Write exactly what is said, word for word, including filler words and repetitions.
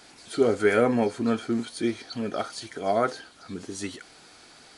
zu erwärmen auf hundertfünfzig, hundertachtzig Grad, damit es sich